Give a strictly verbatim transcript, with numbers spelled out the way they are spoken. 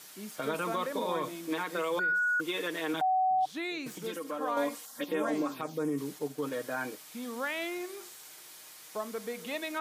Sekarang aku nak taruh dia dan enak. Jesus Christ reigns. He reigns from the beginning of